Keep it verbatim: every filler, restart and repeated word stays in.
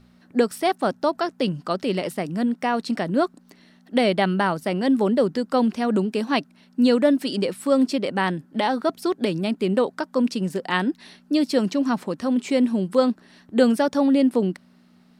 được xếp vào top các tỉnh có tỷ lệ giải ngân cao trên cả nước. Để đảm bảo giải ngân vốn đầu tư công theo đúng kế hoạch, nhiều đơn vị địa phương trên địa bàn đã gấp rút đẩy nhanh tiến độ các công trình dự án như trường Trung học phổ thông chuyên Hùng Vương, đường giao thông liên vùng,